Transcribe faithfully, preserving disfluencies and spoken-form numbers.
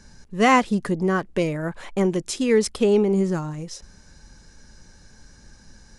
That he could not bear, and the tears came in his eyes.